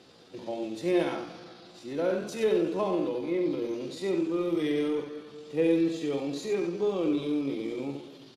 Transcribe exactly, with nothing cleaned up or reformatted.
奉请是咱正统录音棚圣母庙天上圣母娘娘